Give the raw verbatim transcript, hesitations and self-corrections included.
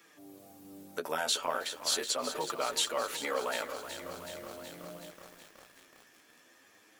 The glass heart sits on the polka dot scarf near a lamp.